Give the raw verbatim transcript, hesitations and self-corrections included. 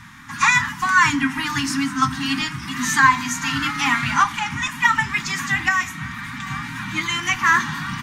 And find the release who is located inside the stadium area. Okay, please come and register, guys. อย่าลืมนะคะ